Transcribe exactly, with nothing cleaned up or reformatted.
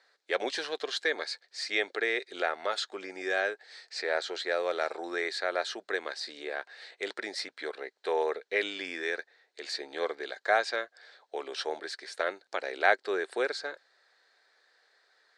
y a muchos otros temas. Siempre la masculinidad se ha asociado a la rudeza, a la supremacía, el principio rector, el líder, el señor de la casa o los hombres que están para el acto de fuerza.